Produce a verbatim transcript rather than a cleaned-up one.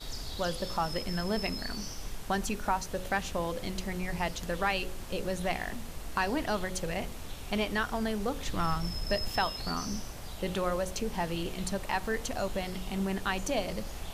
was the closet in the living room. Once you crossed the threshold and turned your head to the right, it was there. I went over to it, and it not only looked wrong, but felt wrong. The door was too heavy and took effort to open, and when I did,